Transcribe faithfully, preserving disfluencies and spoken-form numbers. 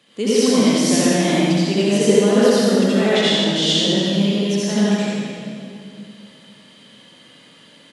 This wind is so named because it blows from the direction which should indicate its country.